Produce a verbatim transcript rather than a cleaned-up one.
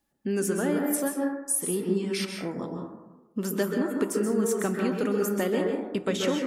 Называется «Средняя школа». Вздохнув, потянулась к компьютеру на столе и пощелкала